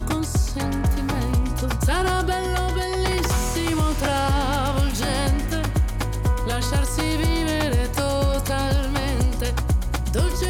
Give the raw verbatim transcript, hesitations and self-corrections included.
con sentimento. Sarà bello, bellissimo, travolgente lasciarsi vivere totalmente. Dolce